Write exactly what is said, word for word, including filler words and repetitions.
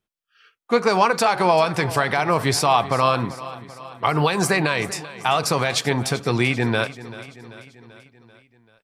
Quickly, I want to talk about one thing, Frank. I don't know if you saw it, but on on Wednesday night, Alex Ovechkin took the lead in the